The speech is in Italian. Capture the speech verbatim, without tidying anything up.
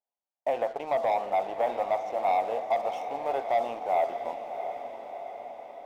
È la prima donna a livello nazionale ad assumere tale incarico.